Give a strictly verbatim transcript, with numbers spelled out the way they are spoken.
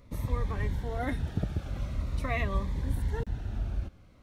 four by four trail.